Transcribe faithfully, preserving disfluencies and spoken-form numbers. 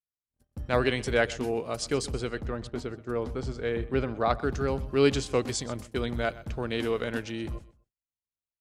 Now we're getting to the actual uh, skill-specific, throwing-specific drills. This is a rhythm rocker drill, really just focusing on feeling that tornado of energy